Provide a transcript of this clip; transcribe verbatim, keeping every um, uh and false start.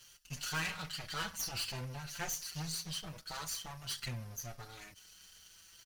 Die drei Aggregatzustände, fest, flüssig und gasförmig, kennen Sie bereits.